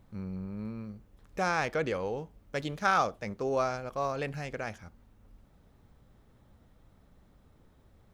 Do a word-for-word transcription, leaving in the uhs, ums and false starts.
อืมได้ก็เดี๋ยวไปกินข้าวแต่งตัวแล้วก็เล่นให้ก็ได้ครับ